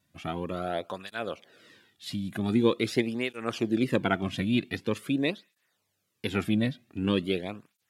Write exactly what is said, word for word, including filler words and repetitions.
ahora condenados, si, como digo, ese dinero no se utiliza para conseguir estos fines, esos fines no llegan